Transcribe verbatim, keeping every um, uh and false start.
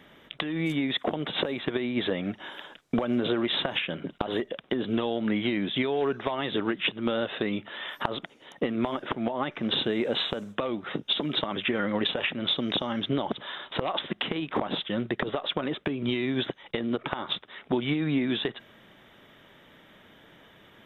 do you use quantitative easing when there's a recession, as it is normally used? Your advisor, Richard Murphy, has, in my, from what I can see, has said both, sometimes during a recession and sometimes not. So that's the key question, because that's when it's been used in the past. Will you use it